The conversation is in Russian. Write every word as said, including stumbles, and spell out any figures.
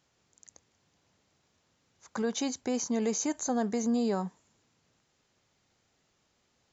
включить песню лисицына без нее